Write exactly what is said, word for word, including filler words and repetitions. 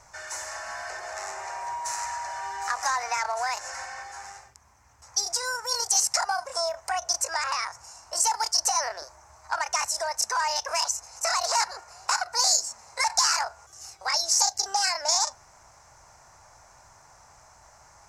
I'm calling nine one one. Did you really just come over here and break into my house? Is that what you're telling me? Oh my gosh, he's going to cardiac arrest. Somebody help him. Help him, please. Look at him. Why you shaking now, man?